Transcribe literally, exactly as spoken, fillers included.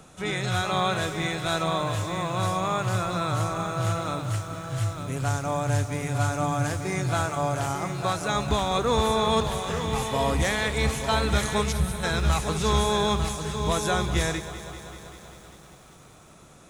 في غرار في غرار في غرار في غرار في غرارم بازم بارون هوای این قلب خوش محزون بازم گریه